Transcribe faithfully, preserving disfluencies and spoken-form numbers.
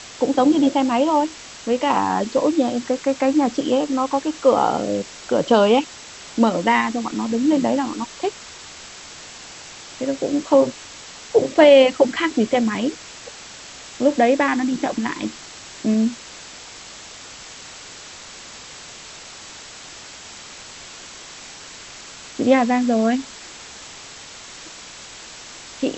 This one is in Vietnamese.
cũng giống như đi xe máy thôi. Với cả chỗ nhà cái cái cái nhà chị ấy nó có cái cửa cửa trời ấy, mở ra cho bọn nó đứng lên đấy là bọn nó thích. Thế nó cũng không cũng phê, không khác gì xe máy. Lúc đấy ba nó đi chậm lại. Ừ. Chị đi Hà Giang rồi. Chị